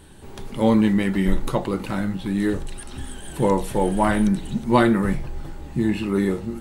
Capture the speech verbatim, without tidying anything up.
Only maybe a couple of times a year for, for wine winery. Usually